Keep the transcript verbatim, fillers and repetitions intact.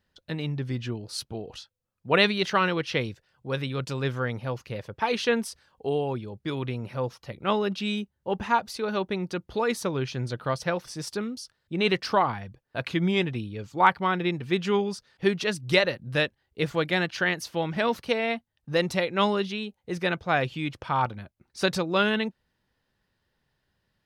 an individual sport. Whatever you're trying to achieve, whether you're delivering healthcare for patients, or you're building health technology, or perhaps you're helping deploy solutions across health systems, you need a tribe, a community of like-minded individuals who just get it that if we're going to transform healthcare, then technology is going to play a huge part in it. So to learn and